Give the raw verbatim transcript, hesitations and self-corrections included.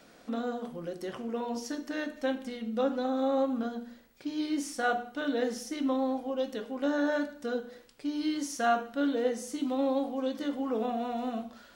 Roulette et roulant, c'était un petit bonhomme qui s'appelait Simon Roulette et Roulette, qui s'appelait Simon Roulette et Roulant.